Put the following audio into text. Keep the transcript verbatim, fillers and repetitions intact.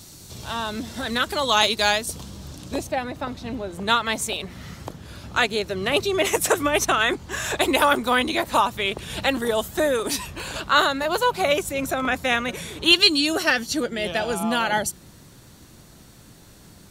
Um, I'm not gonna lie, you guys. This family function was not my scene. I gave them ninety minutes of my time, and now I'm going to get coffee and real food. Um, it was okay seeing some of my family. Even you have to admit yeah. that was not our